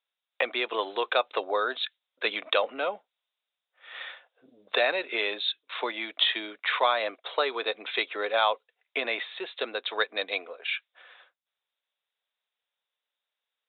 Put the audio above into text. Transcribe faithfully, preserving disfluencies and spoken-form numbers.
and be able to look up the words that you don't know than it is for you to try and play with it and figure it out in a system that's written in English.